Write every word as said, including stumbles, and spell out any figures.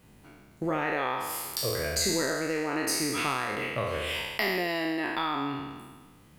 ride off okay. to wherever they wanted to hide. Okay. And then um,